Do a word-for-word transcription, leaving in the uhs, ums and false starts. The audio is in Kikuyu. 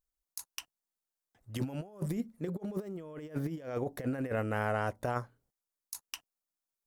Jumamothi nĩguo mũthenya ũrĩa thiaga gũkenanĩra na arata.